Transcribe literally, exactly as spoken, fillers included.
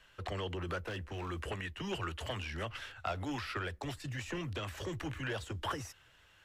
Attend l'ordre de bataille pour le premier tour, le trente juin. À gauche, la constitution d'un front populaire se précise.